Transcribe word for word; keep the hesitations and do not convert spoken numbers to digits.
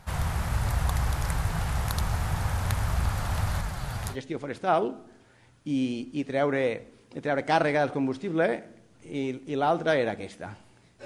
Gestió forestal i, i treure, treure càrrega del combustible, i, i l'altra era aquesta.